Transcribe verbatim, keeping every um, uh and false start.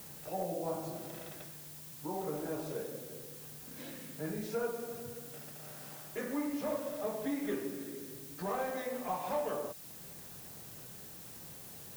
Paul Watson wrote an essay, and he said, if we took a vegan driving a Hummer